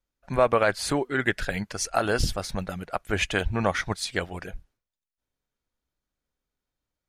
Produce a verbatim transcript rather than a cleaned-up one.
Der Lappen war bereits so ölgetränkt, dass alles, was man damit abwischte, nur noch schmutziger wurde.